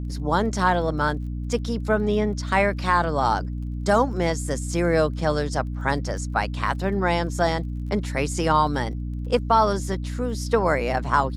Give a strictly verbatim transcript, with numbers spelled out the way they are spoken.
one title a month to keep from the entire catalog. Don't miss The Serial Killer's Apprentice by Katherine Ramsland and Tracy Ullman. It follows the true story of how